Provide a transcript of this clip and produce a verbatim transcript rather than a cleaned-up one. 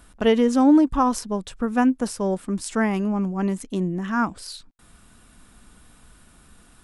but it is only possible to prevent the soul from straying when one is in the house.